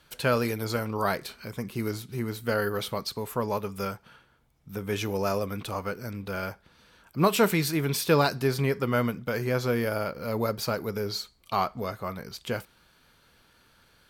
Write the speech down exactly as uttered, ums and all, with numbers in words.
Turley in his own right. I think he was he was very responsible for a lot of the the visual element of it, and uh, I'm not sure if he's even still at Disney at the moment, but he has a, uh, a website with his artwork on it. It's Jeff.